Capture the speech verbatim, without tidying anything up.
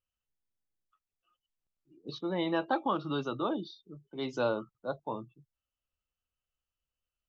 Acho que eu ganhei, né? Tá quanto? Dois a dois? Três a... Tá quanto?